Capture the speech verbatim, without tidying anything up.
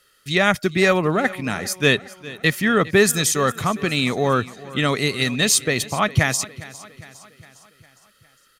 You have to be able to recognize that if you're a business or a company or, you know, in, in this space, podcasting,